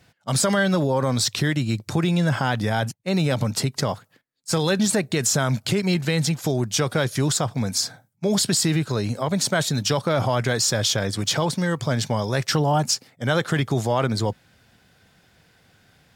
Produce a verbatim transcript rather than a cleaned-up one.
I'm somewhere in the world on a security gig, putting in the hard yards, ending up on TikTok. So the legends that get some keep me advancing forward Jocko fuel supplements. More specifically, I've been smashing the Jocko Hydrate sachets, which helps me replenish my electrolytes and other critical vitamins while